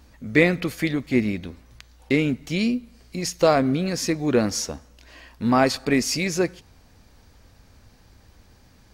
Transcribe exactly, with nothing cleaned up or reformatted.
Bento, filho querido, em ti está a minha segurança, mas precisa que